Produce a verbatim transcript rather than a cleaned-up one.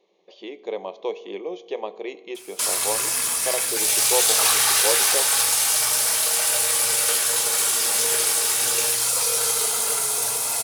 Χ, κρεμαστό χείλος και μακρύ ίσιο σταγόνι, χαρακτηριστικό αποφασιστικότητα.